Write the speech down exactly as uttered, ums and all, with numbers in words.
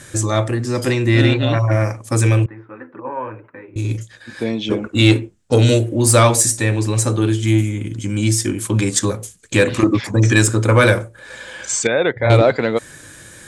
lá para eles aprenderem Uhum. a fazer manutenção eletrônica e, Entendi. e como usar o sistema, os lançadores de, de míssil e foguete lá, que era o produto da empresa que eu trabalhava. Sério? Caraca, o negócio.